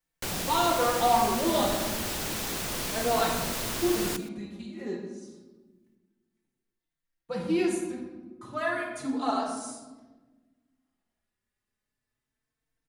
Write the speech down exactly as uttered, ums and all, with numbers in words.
Father are one. And they're like, who does he think he is? But he is declaring to us